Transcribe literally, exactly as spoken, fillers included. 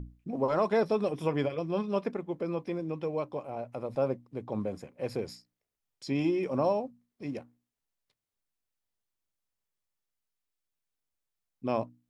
Bueno, que esto no, entonces olvídalo. No, no te preocupes, no, tienes, no te voy a, co- a- a tratar de, de convencer. Ese es sí o no y ya. No.